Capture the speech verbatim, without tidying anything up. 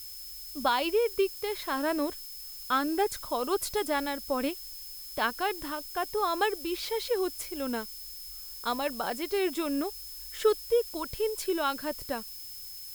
বাইরের দিকটা সারানোর আন্দাজ খরচটা জানার পরে টাকার ধাক্কা তো আমার বিশ্বাসই হচ্ছিল না! আমার বাজেটের জন্য সত্যিই কঠিন ছিল আঘাতটা।